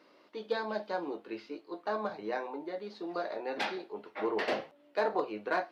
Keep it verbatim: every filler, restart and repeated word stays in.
Tiga macam nutrisi utama yang menjadi sumber energi untuk burung. Karbohidrat